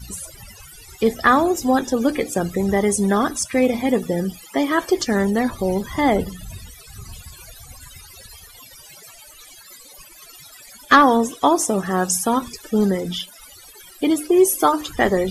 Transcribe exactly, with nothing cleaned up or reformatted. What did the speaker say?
If owls want to look at something that is not straight ahead of them, they have to turn their whole head. Owls also have soft plumage. It is these soft feathers